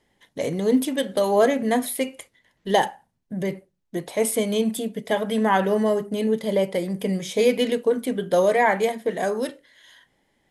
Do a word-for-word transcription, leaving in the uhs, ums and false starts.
لانه انتي بتدوري بنفسك. لا، بت بتحسي ان انتي بتاخدي معلومة واتنين وتلاتة، يمكن مش هي دي اللي كنتي بتدوري عليها في الاول.